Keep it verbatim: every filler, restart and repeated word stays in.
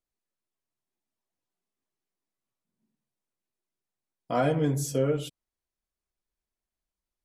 I am in search